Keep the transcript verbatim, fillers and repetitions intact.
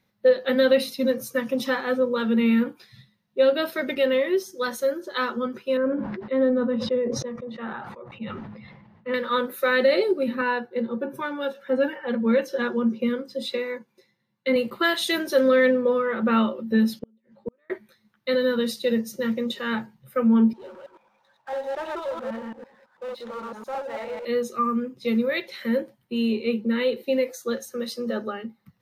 The, another student snack and chat at eleven a.m. Yoga for beginners lessons at one p.m. and another student snack and chat at four p.m. And on Friday, we have an open forum with President Edwards at one p.m. to share any questions and learn more about this winter quarter, and another student snack and chat from one p.m. Our special event, which is on Sunday, is on January tenth, the Ignite Phoenix Lit submission deadline.